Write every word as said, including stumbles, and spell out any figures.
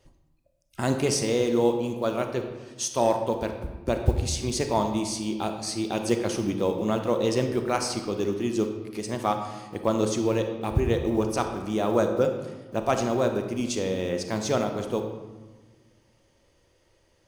anche se lo inquadrate storto per, per pochissimi secondi si, a, si azzecca subito. Un altro esempio classico dell'utilizzo che se ne fa è quando si vuole aprire WhatsApp via web, la pagina web ti dice scansiona questo